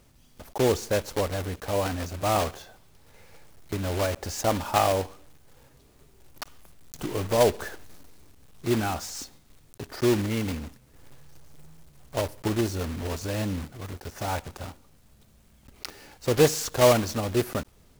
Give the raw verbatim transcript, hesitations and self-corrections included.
Of course, that's what every kohen is about, in a way, to somehow to evoke in us the true meaning of Buddhism or Zen or the Tathagata. So this kohen is no different.